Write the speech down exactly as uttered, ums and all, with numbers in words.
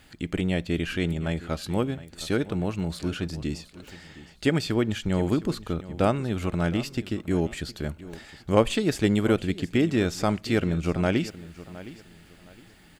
и принятие решений на их основе, все это можно услышать здесь. Тема сегодняшнего выпуска – данные в журналистике и обществе. Вообще, если не врет Википедия, сам термин «журналист»